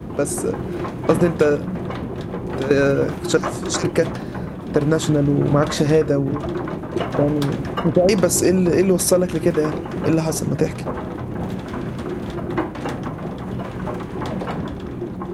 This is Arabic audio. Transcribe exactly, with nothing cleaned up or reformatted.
بس قصدي انت آه، شغال في شركة انترناشونال ومعاك شهادة و يعني انت ايه، بس ايه اللي, إيه اللي وصلك لكده يعني؟ ايه اللي حصل؟ ما تحكي.